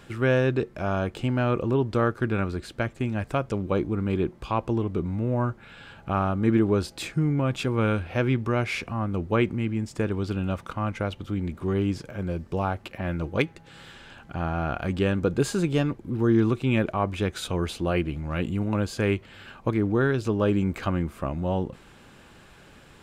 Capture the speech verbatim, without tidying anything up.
Red uh, came out a little darker than I was expecting. I thought the white would have made it pop a little bit more. Uh, maybe there was too much of a heavy brush on the white. Maybe instead it wasn't enough contrast between the grays and the black and the white. Uh, again, but this is again where you're looking at object source lighting, right? You want to say, okay, where is the lighting coming from? Well,